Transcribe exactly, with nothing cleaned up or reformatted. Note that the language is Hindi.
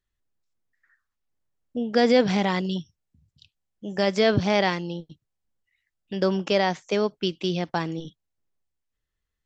गजब है रानी। गजब है रानी। दुम के रास्ते वो पीती है पानी।